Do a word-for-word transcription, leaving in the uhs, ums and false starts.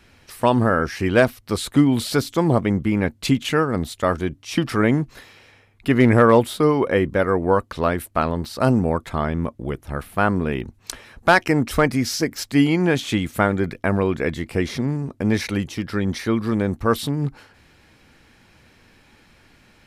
From her, she left the school system, having been a teacher, and started tutoring, giving her also a better work-life balance and more time with her family. Back in twenty sixteen, she founded Emerald Education, initially tutoring children in person,